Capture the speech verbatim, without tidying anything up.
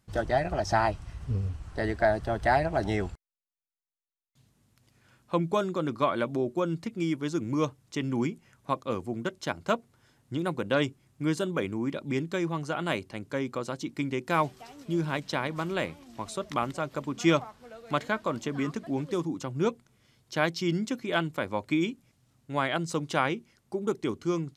cho trái rất là sai, ừ. cho, cho trái rất là nhiều. Hồng quân còn được gọi là bồ quân thích nghi với rừng mưa trên núi hoặc ở vùng đất trảng thấp. Những năm gần đây, người dân Bảy Núi đã biến cây hoang dã này thành cây có giá trị kinh tế cao như hái trái bán lẻ hoặc xuất bán sang Campuchia. Mặt khác còn chế biến thức uống tiêu thụ trong nước. Trái chín trước khi ăn phải vò kỹ. Ngoài ăn sống trái, cũng được tiểu thương